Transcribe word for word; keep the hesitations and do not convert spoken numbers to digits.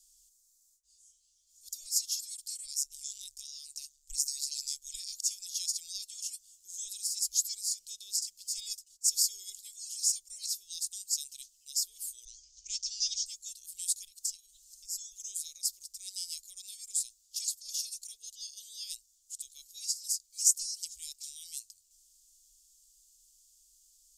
В двадцать четвёртый раз юные таланты, представители наиболее активной части молодежи в возрасте с четырнадцати до двадцати пяти лет со всего Верхневолжья собрались в областном центре на свой форум. При этом нынешний год внес коррективы. Из-за угрозы распространения коронавируса часть площадок работала онлайн, что, как выяснилось, не стало неприятным моментом.